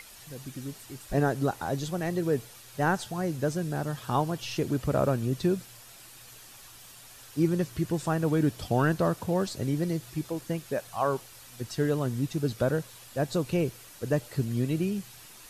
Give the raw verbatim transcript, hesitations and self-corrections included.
because it's, it's and I, I just want to end it with, that's why it doesn't matter how much shit we put out on YouTube. Even if people find a way to torrent our course, and even if people think that our material on YouTube is better, that's okay. But that community